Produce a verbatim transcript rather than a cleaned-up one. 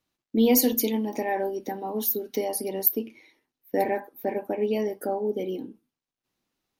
Mila zortziehun eta laurogeita hamabost urteaz geroztik ferrokarrila daukagu derion.